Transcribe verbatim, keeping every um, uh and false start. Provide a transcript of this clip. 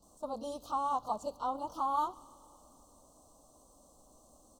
สวัสดีค่ะขอเช็คเอาท์นะคะ